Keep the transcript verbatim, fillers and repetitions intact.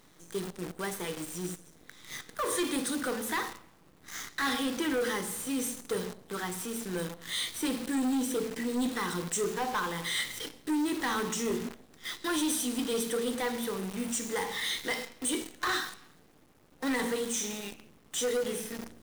pourquoi ça existe. Quand vous faites des trucs comme ça, arrêtez le raciste, le racisme. C'est puni, c'est puni par Dieu, pas par là. C'est puni par Dieu. Moi j'ai suivi des story time sur YouTube là. Mais je, ah, on a failli tuer dessus